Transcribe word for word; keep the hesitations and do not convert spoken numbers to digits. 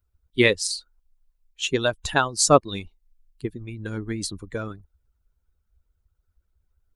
Yes. She left town suddenly, giving me no reason for going.